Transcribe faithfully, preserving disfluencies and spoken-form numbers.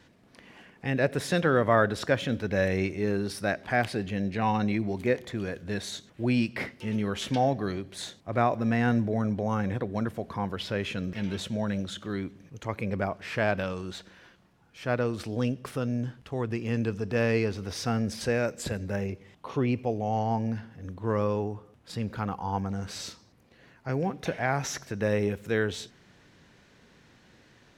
And at the center of our discussion today is that passage in John. You will get to it this week in your small groups about the man born blind. I had a wonderful conversation in this morning's group talking about shadows. Shadows lengthen toward the end of the day as the sun sets, and they creep along and grow, seem kind of ominous. I want to ask today if there's